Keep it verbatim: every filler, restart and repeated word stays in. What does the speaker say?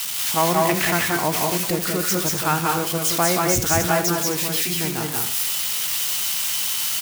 Frauen erkranken aufgrund der kürzeren Harnröhre zwei- bis dreimal so häufig wie Männer.